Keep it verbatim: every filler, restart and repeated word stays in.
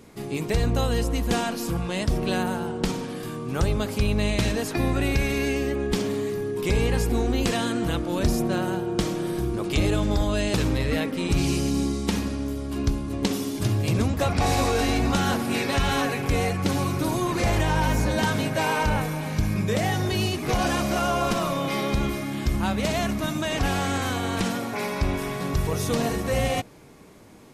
Intento descifrar su mezcla, no imaginé descubrir que eras tú mi gran apuesta. No quiero moverme de aquí. Y nunca pude imaginar que tú tuvieras la mitad de mi corazón abierto en vena. Por suerte